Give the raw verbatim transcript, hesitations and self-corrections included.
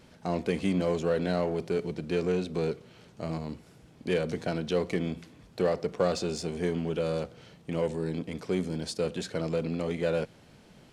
I don't think he knows right now what the what the deal is, but um, yeah, I've been kind of joking throughout the process of him with uh, you know, over in, in Cleveland and stuff, just kind of let him know you gotta